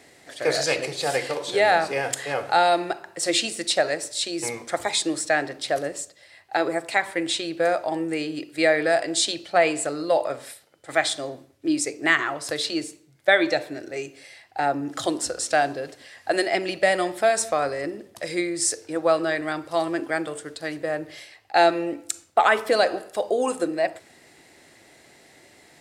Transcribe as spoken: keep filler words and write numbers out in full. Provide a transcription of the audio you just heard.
Because Shade Colson. Yeah. yeah, yeah. Um, so she's the cellist. She's mm. professional standard cellist. Uh, we have Catherine Schieber on the viola, and she plays a lot of professional music now. So she is very definitely um, concert standard. And then Emily Benn on first violin, who's you know, well known around Parliament, granddaughter of Tony Benn. Um, but I feel like for all of them, they're